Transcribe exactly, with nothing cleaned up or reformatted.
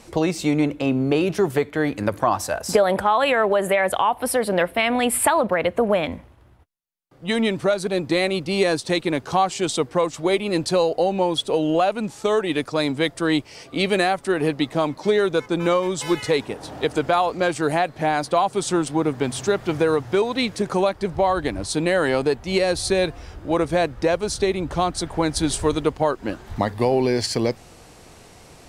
police union a major victory in the process. Dylan Collier was there as officers and their families celebrated the win. Union President Danny Diaz taking a cautious approach, waiting until almost eleven thirty to claim victory, even after it had become clear that the noes would take it. If the ballot measure had passed, officers would have been stripped of their ability to collective bargain, a scenario that Diaz said would have had devastating consequences for the department. My goal is to let